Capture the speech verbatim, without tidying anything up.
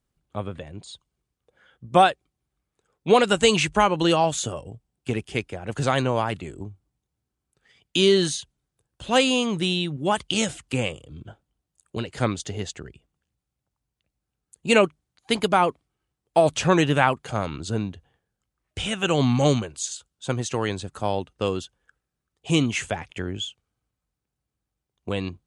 of events. But one of the things you probably also get a kick out of, because I know I do, is playing the what-if game when it comes to history. You know, think about alternative outcomes and pivotal moments. Some historians have called those hinge factors. When